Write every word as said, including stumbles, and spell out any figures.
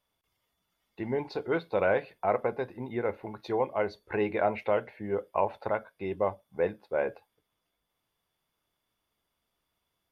Die Münze Österreich arbeitet in ihrer Funktion als Prägeanstalt für Auftraggeber weltweit.